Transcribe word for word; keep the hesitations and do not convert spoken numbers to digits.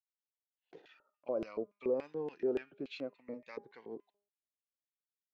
Olha, o plano, eu lembro que eu tinha comentado que eu vou